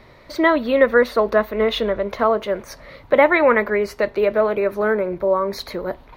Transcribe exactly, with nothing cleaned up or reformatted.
There's no universal definition of intelligence, but everyone agrees that the ability of learning belongs to it.